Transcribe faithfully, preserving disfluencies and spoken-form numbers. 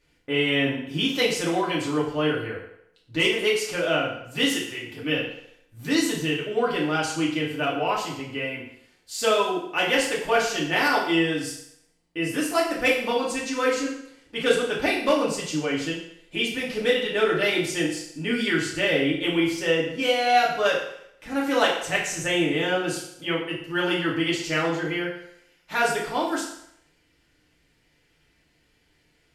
And he thinks that Oregon's a real player here. David Hicks uh, visited, commit, visited Oregon last weekend for that Washington game. So I guess the question now is, is this like the Peyton Bowen situation? Because with the Peyton Bowen situation, he's been committed to Notre Dame since New Year's Day, and we've said, yeah, but kind of feel like Texas A and M is, you know, really your biggest challenger here. Has the converse